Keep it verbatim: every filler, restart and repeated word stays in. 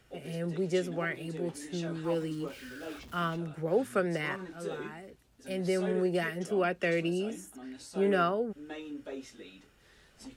And we just weren't able to really um, grow from that a lot. And then when we got into our thirties, you know,